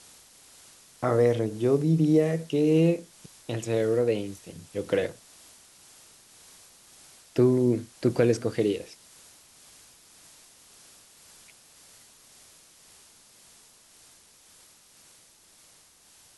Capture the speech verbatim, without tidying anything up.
A ver, yo diría que el cerebro de Einstein, yo creo. ¿Tú, tú cuál escogerías?